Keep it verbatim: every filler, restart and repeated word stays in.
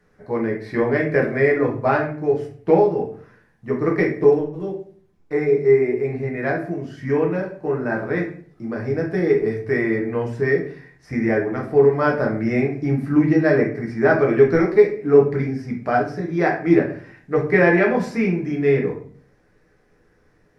Conexión a internet, los bancos, todo. Yo creo que todo eh, eh, en general funciona con la red. Imagínate, este, no sé si de alguna forma también influye la electricidad, pero yo creo que lo principal sería, mira, nos quedaríamos sin dinero.